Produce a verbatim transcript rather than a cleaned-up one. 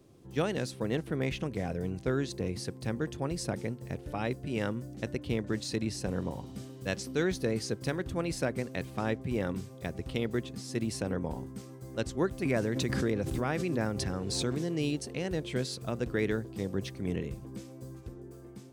Join us for an informational gathering Thursday, September twenty-second at five p.m. at the Cambridge City Center Mall. That's Thursday, September twenty-second at five p.m. at the Cambridge City Center Mall. Let's work together to create a thriving downtown serving the needs and interests of the greater Cambridge community.